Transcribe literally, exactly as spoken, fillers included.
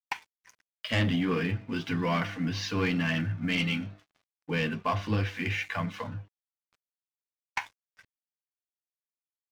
Kandiyohi was derived from a Sioux name meaning "where the buffalo fish come from".